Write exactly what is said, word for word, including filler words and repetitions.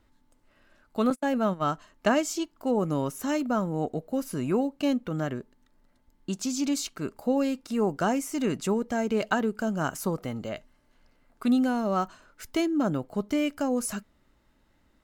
この裁判は代執行の裁判を起こす要件となる著しく公益を害する状態であるかが争点で、国側は普天間の固定化を避け